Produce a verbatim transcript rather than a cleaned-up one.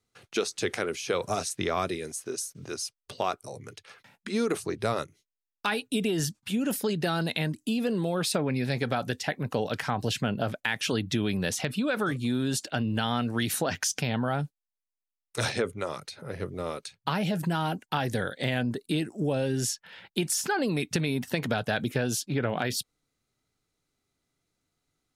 just to kind of show us, the audience, this this plot element. Beautifully done. I, it is beautifully done, and even more so when you think about the technical accomplishment of actually doing this. Have you ever used a non-reflex camera? I have not. I have not. I have not either. And it was, it's stunning me, to me to think about that because, you know, I